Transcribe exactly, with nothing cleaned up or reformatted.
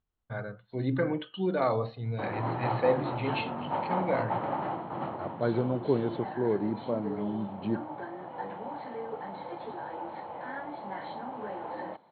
Cara, Floripa é muito plural, assim, né? Rece- Recebe gente de tudo que é lugar. Rapaz, eu não conheço Floripa, não. De